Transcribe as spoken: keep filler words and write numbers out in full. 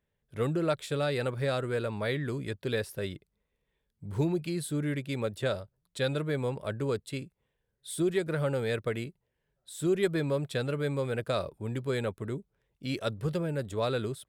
రెండు లక్షల ఎనభై ఆరు వేల మైళ్ళు ఎత్తులేస్తాయి. భూమికి, సూర్యుడికి మధ్య చంద్రబింబం అడ్డు వచ్చి సూర్యగ్రహణం ఏర్పడి, సూర్యబింబం చంద్రబింబం వెనక ఉండిపోయినప్పుడు ఈ అద్భుతమైన జ్వాలలు